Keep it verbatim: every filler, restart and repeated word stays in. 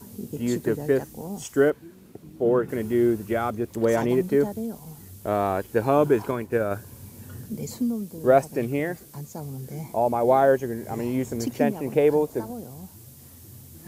use the fifth strip, or it's going to do the job just the way I need it to. Uh, the hub is going to rest in here. All my wires are going to, I'm going to use some extension cables to